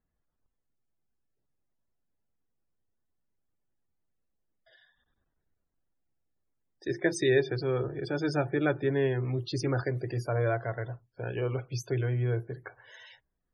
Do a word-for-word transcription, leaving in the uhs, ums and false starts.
Sí, es que así es, eso, esa sensación la tiene muchísima gente que sale de la carrera. O sea, yo lo he visto y lo he vivido de cerca.